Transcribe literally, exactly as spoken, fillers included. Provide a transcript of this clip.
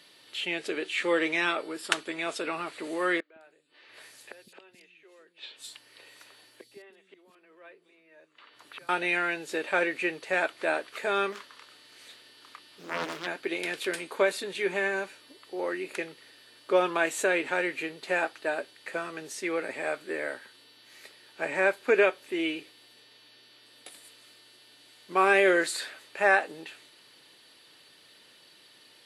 chance of it shorting out with something else, I don't have to worry about it. I've had plenty of shorts. Again, if you want to write me at john aarons at hydrogen tap dot com, I'm happy to answer any questions you have, or you can go on my site, hydrogen tap dot com, and see what I have there. I have put up the Myers patent